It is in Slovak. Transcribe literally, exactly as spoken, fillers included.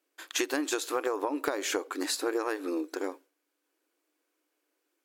Či ten, čo stvoril vonkajšok, nestvoril aj vnútro?